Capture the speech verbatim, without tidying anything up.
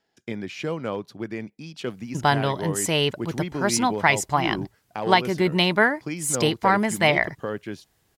in the show notes within each of these bundle and save with a personal price plan. Like listeners. A good neighbor, Please State Farm is there. Purchase,